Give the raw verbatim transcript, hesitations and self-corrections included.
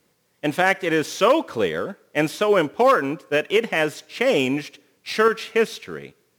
In fact, it is so clear and so important that it has changed church history.